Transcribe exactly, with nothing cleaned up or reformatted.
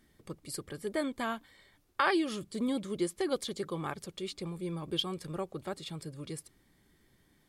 podpisu prezydenta, a już w dniu dwudziestego trzeciego marca, oczywiście mówimy o bieżącym roku dwa tysiące dwudziestym,